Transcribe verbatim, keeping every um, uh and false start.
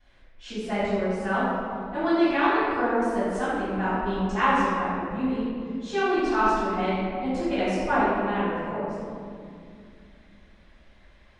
she said to herself, and when the Gallant Colonel said something about being dazzled by her beauty, she only tossed her head and took it as quite a matter of course.